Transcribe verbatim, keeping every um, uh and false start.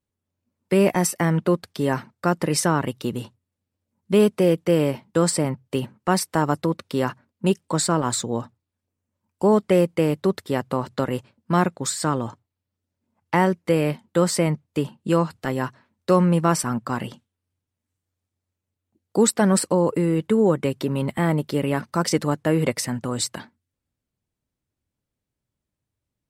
P S M-tutkija Katri Saarikivi. V T T-dosentti, vastaava tutkija Mikko Salasuo. K T T-tutkijatohtori Markus Salo. L T-dosentti, johtaja Tommi Vasankari. Kustannus Oy Duodekimin äänikirja kaksituhattayhdeksäntoista.